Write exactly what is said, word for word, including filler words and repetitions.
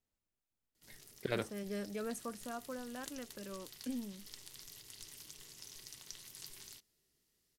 Claro. Entonces yo, yo me esforzaba por hablarle, pero